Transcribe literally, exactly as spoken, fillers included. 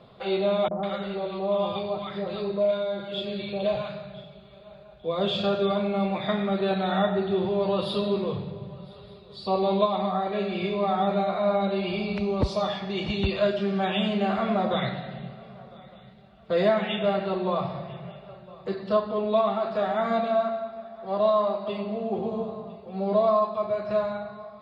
لا إله إلا الله وحده لا شريك له وأشهد أن محمدا عبده ورسوله صلى الله عليه وعلى آله وصحبه أجمعين أما بعد فيا عباد الله اتقوا الله تعالى وراقبوه مراقبة